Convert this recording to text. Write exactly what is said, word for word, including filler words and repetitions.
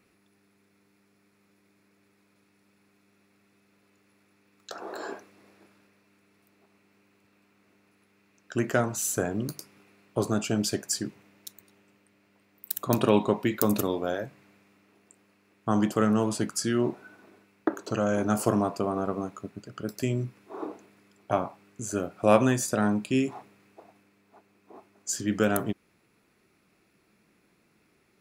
Tak. Klikám sem, označujem sekciu. Ctrl copy, Ctrl V. Mám vytvorenú novú sekciu, ktorá je naformátovaná rovnako ako to predtým. A z hlavnej stránky si vyberám